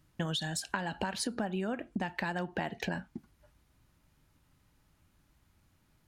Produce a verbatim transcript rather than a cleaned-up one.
a la part superior de cada opercle.